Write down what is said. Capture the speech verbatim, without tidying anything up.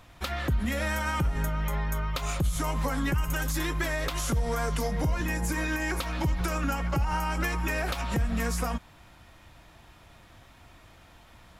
Нет, все понятно теперь. Всю эту боль не делив, будто на память мне. Я не сломал.